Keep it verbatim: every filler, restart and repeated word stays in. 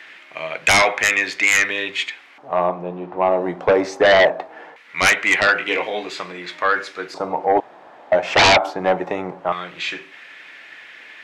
uh, dial pin is damaged, um, then you'd want to replace that. Might be hard to get a hold of some of these parts, but some old uh, shops and everything, uh, you should